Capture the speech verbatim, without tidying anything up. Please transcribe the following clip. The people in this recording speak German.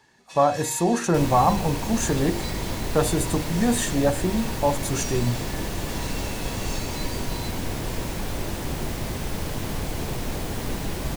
war es so schön warm und kuschelig, dass es Tobias schwerfiel, aufzustehen.